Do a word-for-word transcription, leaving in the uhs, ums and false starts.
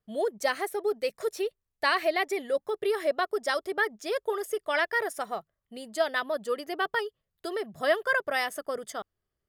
ମୁଁ ଯାହାସବୁ ଦେଖୁଛି, ତା' ହେଲା ଯେ ଲୋକପ୍ରିୟ ହେବାକୁ ଯାଉଥିବା ଯେକୌଣସି କଳାକାର ସହ ନିଜ ନାମ ଯୋଡ଼ିଦେବା ପାଇଁ ତୁମେ ଭୟଙ୍କର ପ୍ରୟାସ କରୁଛ।